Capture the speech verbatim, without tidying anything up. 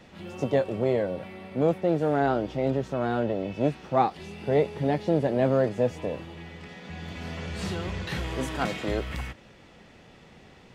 to get weird. Move things around, change your surroundings, use props, create connections that never existed. This is kind of cute.